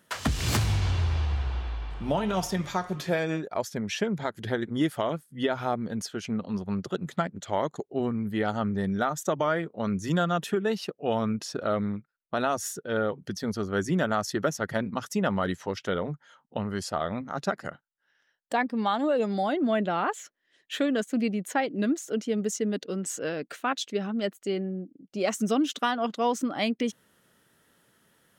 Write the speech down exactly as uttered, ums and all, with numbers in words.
Moin aus dem Parkhotel, aus dem schönen Parkhotel in Jever. Wir haben inzwischen unseren dritten Kneipentalk und wir haben den Lars dabei und Sina natürlich. Und ähm, weil Lars, äh, beziehungsweise weil Sina Lars viel besser kennt, macht Sina mal die Vorstellung und wir sagen Attacke. Danke Manuel und moin, moin Lars. Schön, dass du dir die Zeit nimmst und hier ein bisschen mit uns äh, quatscht. Wir haben jetzt den, die ersten Sonnenstrahlen auch draußen eigentlich.